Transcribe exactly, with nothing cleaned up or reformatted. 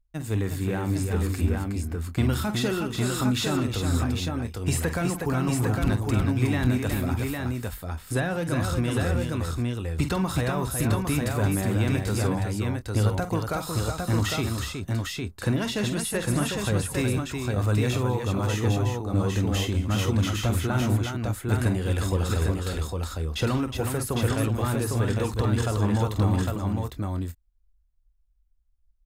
ולוויה מזדווגים ממרחק של חמישה מטרים. הסתכלנו כולנו בפנתים בלי להניד עפעף. זה היה רגע מחמיר לב. פתאום החיה העוצמתית והמאיימת הזו נראתה כל כך אנושית. כנראה שיש בסקס משהו חייתי, אבל יש בו גם משהו מאוד אנושי, משהו משותף לנו וכנראה לכל החיות. שלום לפרופסור מיכאל ברנדס ולדוקטור מיכל רמות מהאוניברסיטה.